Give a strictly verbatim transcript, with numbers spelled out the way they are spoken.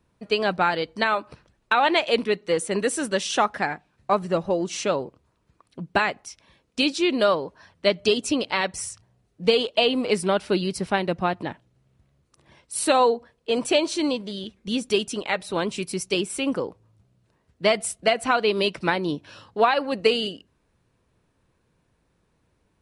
thing about it. Now, I want to end with this, and this is the shocker of the whole show. But did you know that dating apps, their aim is not for you to find a partner? So intentionally, these dating apps want you to stay single. That's that's how they make money. Why would they